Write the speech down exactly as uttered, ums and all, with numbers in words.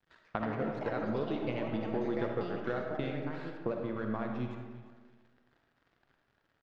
I'm your host, Adam Wilby, and before we jump over to DraftKings, let me remind you to